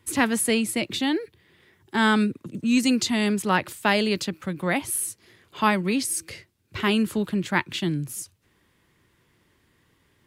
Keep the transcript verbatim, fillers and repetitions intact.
have a C-section, um, using terms like failure to progress, high risk, painful contractions.